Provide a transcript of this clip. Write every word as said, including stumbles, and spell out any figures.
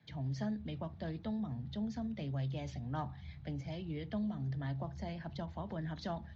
重申美國對東盟中心地位嘅承諾，並且與東盟同埋國際合作夥伴合作，